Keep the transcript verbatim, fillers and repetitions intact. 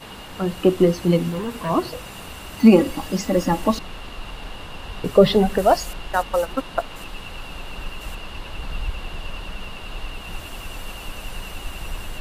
और इसके प्लेस में लिख देना कॉस थ्री अल्फा। इस तरह से आपको क्वेश्चन आपके पास आपका लगभग